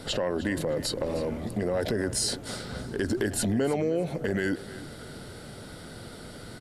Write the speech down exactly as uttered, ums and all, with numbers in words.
stronger defense. Um, you know, I think it's it, it's minimal and it.